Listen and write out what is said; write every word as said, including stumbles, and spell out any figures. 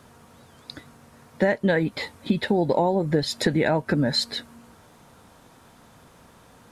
That night, he told all of this to the alchemist.